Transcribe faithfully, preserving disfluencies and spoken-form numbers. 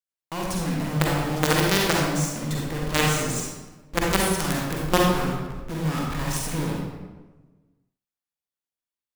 Ultimately, the guns took their places, but this time the Vulcan did not pass through.